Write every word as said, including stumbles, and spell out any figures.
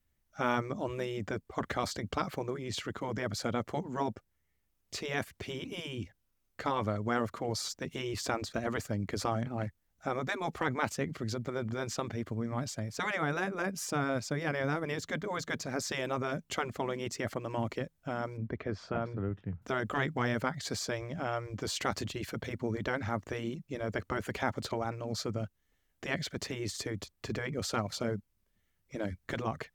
um, on the, the podcasting platform that we used to record the episode, I put Rob T F P E Carver, where of course the E stands for everything, because I, I am a bit more pragmatic, for example, than, than some people we might say. So anyway, let, let's, uh, so yeah, anyway, I mean, it's good, always good to have, see another trend following E T F on the market, um, because um, Absolutely. they're a great way of accessing um, the strategy for people who don't have the, you know, the, both the capital and also the, the expertise to, to, to do it yourself. So, you know, good luck.